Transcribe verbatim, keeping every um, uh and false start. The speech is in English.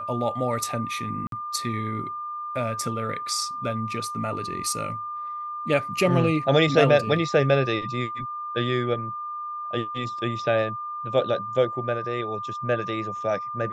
a lot more attention to uh, to lyrics than just the melody. So yeah, generally. Mm. And when you say me- when you say melody, do you are you um are you are you saying the vo- like vocal melody or just melodies of like maybe